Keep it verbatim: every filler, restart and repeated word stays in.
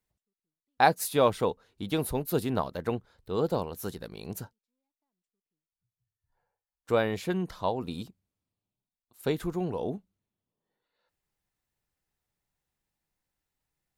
X 教授已经从自己脑袋中得到了自己的名字。转身逃离，飞出钟楼。